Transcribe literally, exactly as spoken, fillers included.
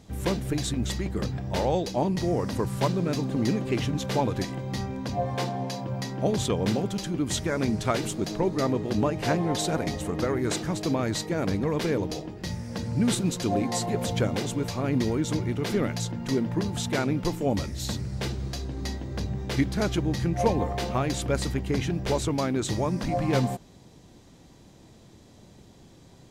front-facing speaker are all on board for fundamental communications quality. Also, a multitude of scanning types with programmable mic hanger settings for various customized scanning are available. Nuisance Delete skips channels with high noise or interference to improve scanning performance. Detachable controller, high specification plus or minus one P P M.